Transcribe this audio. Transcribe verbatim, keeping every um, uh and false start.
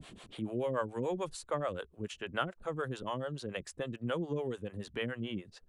He wore a robe of scarlet which did not cover his arms and extended no lower than his bare knees.